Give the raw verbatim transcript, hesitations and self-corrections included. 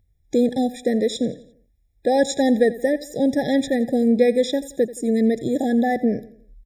Den Aufständischen. Deutschland wird selbst unter Einschränkungen der Geschäftsbeziehungen mit Iran leiden.